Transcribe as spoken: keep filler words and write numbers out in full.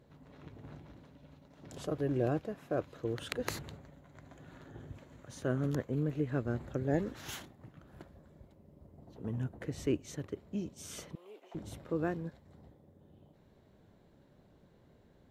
Så det er lørdag før påske. Og så når Emily har været på land, som I nok kan se, så er det is. Ny is på vandet.